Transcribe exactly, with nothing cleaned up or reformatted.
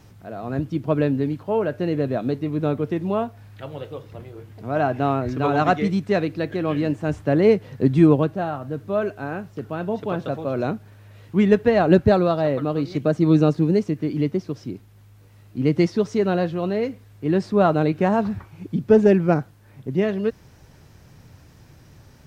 Alors, on a un petit problème de micro. Là, tenez, Bébert, mettez-vous d'un côté de moi. Ah bon, d'accord, ce sera mieux, oui. Voilà, dans, dans la rapidité avec laquelle on vient de s'installer, euh, dû au retard de Paul, hein, c'est pas un bon point, ça, Paul. Hein. Oui, le père, le père Loiret, Maurice, je sais pas si vous vous en souvenez, c'était, il était sourcier. Il était sourcier dans la journée, et le soir, dans les caves, il pesait le vin. Eh bien, je me...